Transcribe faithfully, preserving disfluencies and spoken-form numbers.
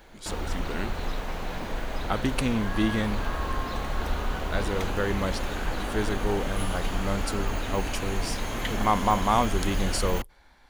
So with you, Baron? I became vegan as a very much physical and like mental health choice. My my mom's a vegan, so